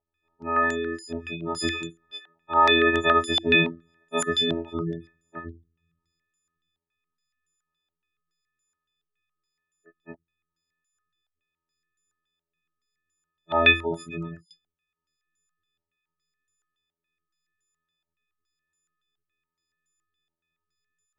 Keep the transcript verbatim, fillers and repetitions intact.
Mas eu tenho assistir. Aí eles vão assistir. Assistir um filme. Ai, fofo demais.